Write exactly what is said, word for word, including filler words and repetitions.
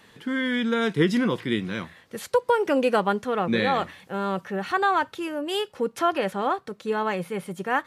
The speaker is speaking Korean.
토요일 날 대진은 어떻게 돼 있나요? 수도권 경기가 많더라고요. 네. 어, 그 하나와 키움이 고척에서 또 기아와 에스에스지가